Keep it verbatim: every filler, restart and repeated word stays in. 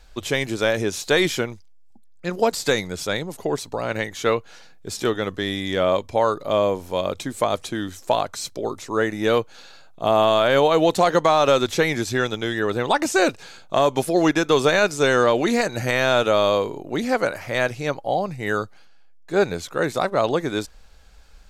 The changes at his station. And what's staying the same? Of course, the Bryan Hanks Show is still going to be uh, part of uh, two fifty-two Fox Sports Radio. Uh, and we'll talk about uh, the changes here in the new year with him. Like I said, uh, before we did those ads there, uh, we hadn't had uh, we haven't had him on here. Goodness gracious, I've got to look at this.